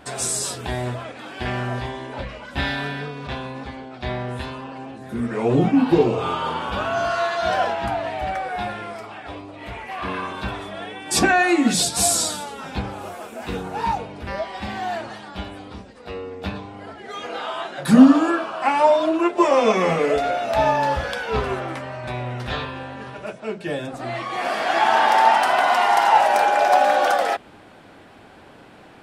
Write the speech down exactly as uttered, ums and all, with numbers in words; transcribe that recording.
Tastes. Good on the bird. Okay, that's it.